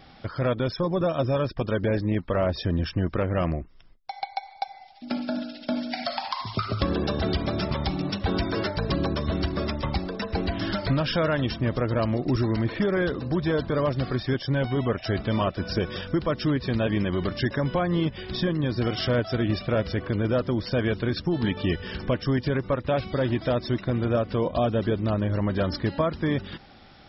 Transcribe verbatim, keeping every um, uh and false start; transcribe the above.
Радыё Свабода, а зараз падрабязней пра сённяшнюю праграму. Наша ранішняя праграма ў жывым эфіры будзе пераважна прысвечаная выбарчай тэматыцы. Вы пачуеце навіны выбарчай кампаніі. Сёння завяршаецца рэгістрацыя кандыдатаў у Савет Рэспублікі. Пачуеце рэпартаж пра агітацыю кандыдатаў ад аб'яднанай грамадзянскай партыі.